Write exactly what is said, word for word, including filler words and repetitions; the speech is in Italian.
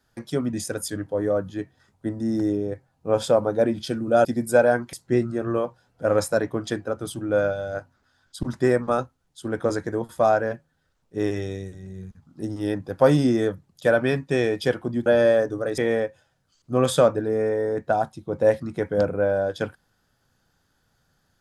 Anch'io mi distrazioni poi oggi, quindi non lo so, magari il cellulare utilizzare anche spegnerlo per restare concentrato sul sul tema, sulle cose che devo fare e e niente. Poi chiaramente cerco di usare dovrei se non lo so, delle tattiche o tecniche per cer